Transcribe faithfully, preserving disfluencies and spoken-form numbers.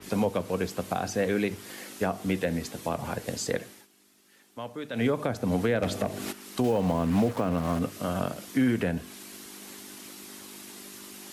Mokapodista pääsee yli ja miten niistä parhaiten selviää. Mä oon pyytänyt jokaista mun vierasta tuomaan mukanaan äh, yhden